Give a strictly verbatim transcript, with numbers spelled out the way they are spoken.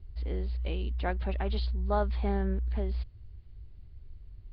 is a drug push. I just love him because